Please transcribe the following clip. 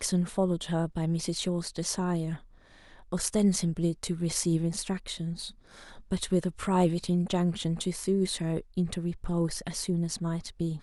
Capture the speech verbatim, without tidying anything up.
Jackson followed her by Missus Shaw's desire, ostensibly to receive instructions, but with a private injunction to soothe her into repose as soon as might be.